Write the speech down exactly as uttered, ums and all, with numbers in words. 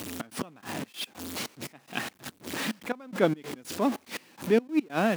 Un fromage. Quand même comique, n'est-ce pas? Mais oui, hein,